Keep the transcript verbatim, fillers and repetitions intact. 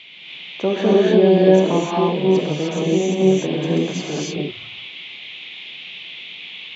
Social media is often its pervasiveness and intensity.